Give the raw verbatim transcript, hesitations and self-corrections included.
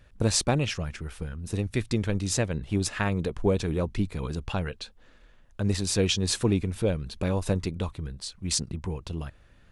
but a Spanish writer affirms that in fifteen twenty-seven he was hanged at Puerto del Pico as a pirate, and this assertion is fully confirmed by authentic documents recently brought to light.